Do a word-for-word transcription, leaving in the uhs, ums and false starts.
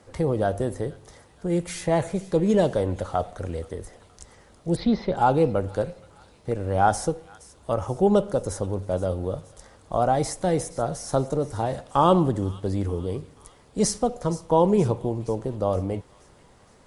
इकट्ठे हो जाते थे तो एक शेख कबीला का इंतखाब कर लेते थे। उसी से आगे बढ़कर फिर रियासत और हुकूमत का तसव्वुर पैदा हुआ और आहिस्ता आहिस्ता सल्तनत हाय आम वजूद पजीर हो गई। इस वक्त हम कौमी हुकूमतों के दौर में